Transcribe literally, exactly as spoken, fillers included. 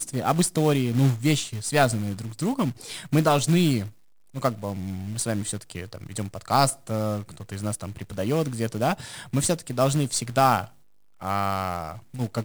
об истории, ну, вещи, связанные друг с другом, мы должны, ну, как бы, мы с вами все-таки там ведем подкаст, кто-то из нас там преподает где-то, да, мы все-таки должны всегда, а, ну, как